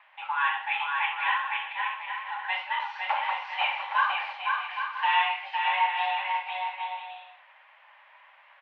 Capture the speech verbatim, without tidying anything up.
Christmas, Christmas, Christmas,